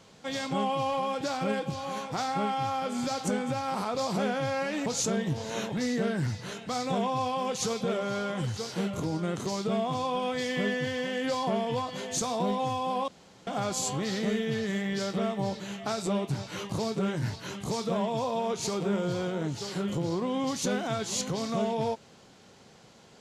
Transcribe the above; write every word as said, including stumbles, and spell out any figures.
یه مادرت حضرت زهرا حسینیه بنا شده خون خدایی آقا سا اسمی غم و عزاد خود خدا شده خروش اشک و